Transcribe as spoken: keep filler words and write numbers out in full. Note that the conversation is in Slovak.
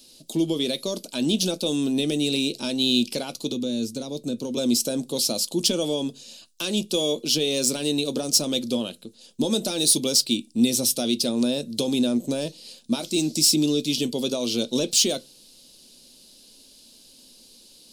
klubový rekord a nič na tom nemenili ani krátkodobé zdravotné problémy Stamkosa s Kučerovom, ani to, že je zranený obranca McDonagh. Momentálne sú blesky nezastaviteľné, dominantné. Martin, ty si minulý týždeň povedal, že lepšia